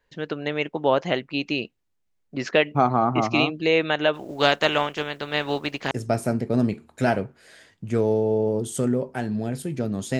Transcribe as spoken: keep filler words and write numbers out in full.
इसमें तुमने मेरे को बहुत हेल्प की थी, जिसका हाँ हाँ हाँ हाँ। स्क्रीन प्ले मतलब हुआ था लॉन्च में, तुम्हें वो भी दिखा। Es bastante económico, claro. Yo solo almuerzo y yo no ceno.